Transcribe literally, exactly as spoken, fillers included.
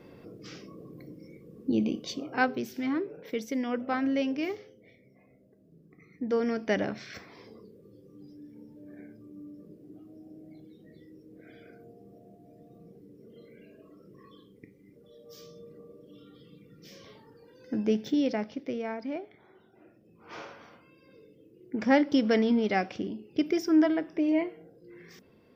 ये देखिए, अब इसमें हम फिर से नोट बांध लेंगे दोनों तरफ। देखिए, ये राखी तैयार है, घर की बनी हुई राखी कितनी सुंदर लगती है।